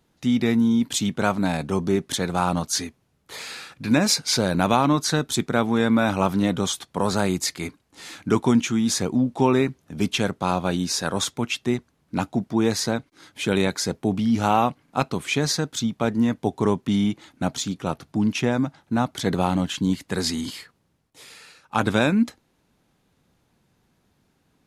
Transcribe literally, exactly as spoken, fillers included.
týdenní přípravné doby před Vánoci. Dnes se na Vánoce připravujeme hlavně dost prozaicky. Dokončují se úkoly, vyčerpávají se rozpočty, nakupuje se, všelijak se pobíhá a to vše se případně pokropí například punčem na předvánočních trzích. Advent